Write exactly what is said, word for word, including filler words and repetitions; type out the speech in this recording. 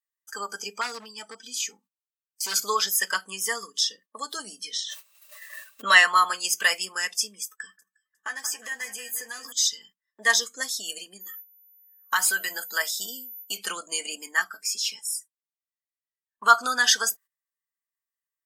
потрепала меня по плечу. Все сложится как нельзя лучше, вот увидишь. Моя мама неисправимая оптимистка. Она всегда надеется на лучшее, даже в плохие времена. Особенно в плохие и трудные времена, как сейчас. В окно нашего